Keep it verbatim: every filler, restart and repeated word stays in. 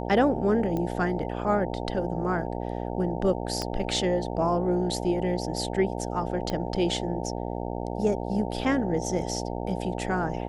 I don't wonder you find it hard to toe the mark when books, pictures, ballrooms, theaters, and streets offer temptations, yet you can resist if you try.